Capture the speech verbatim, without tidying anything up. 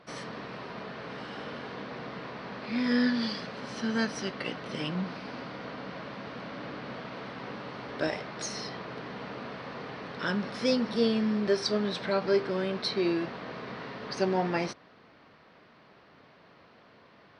And so that's a good thing. But I'm thinking this one is probably going to, because I'm on my